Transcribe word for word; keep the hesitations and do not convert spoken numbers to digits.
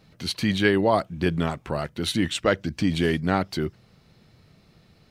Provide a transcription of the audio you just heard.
This T J Watt did not practice. You expected T J not to.